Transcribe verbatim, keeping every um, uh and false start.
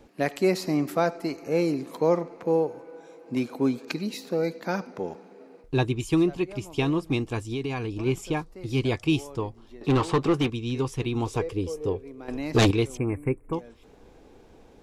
La Chiesa infatti è il corpo di cui Cristo è capo. La división entre cristianos mientras hiere a la Iglesia, hiere a Cristo, y nosotros divididos herimos a Cristo. La Iglesia, en efecto,